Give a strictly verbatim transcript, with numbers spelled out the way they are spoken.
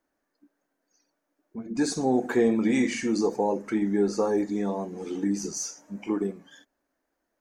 With this move came reissues of all previous Ayreon releases, including